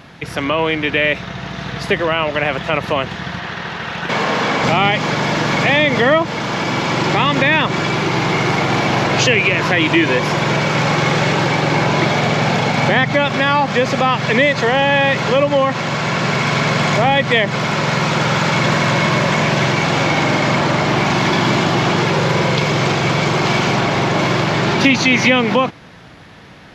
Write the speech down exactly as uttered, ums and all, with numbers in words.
Some mowing today. Stick around, we're gonna have a ton of fun. All right, hey girl, calm down. I'll show you guys how you do this. Back up now, just about an inch, right? A little more. Right there. Teach these young bucks